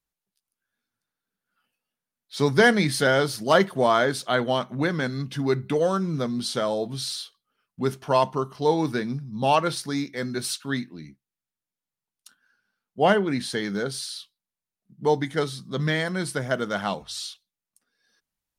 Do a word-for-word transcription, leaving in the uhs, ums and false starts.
So then he says, likewise, I want women to adorn themselves with proper clothing, modestly and discreetly. Why would he say this? Well, because the man is the head of the house.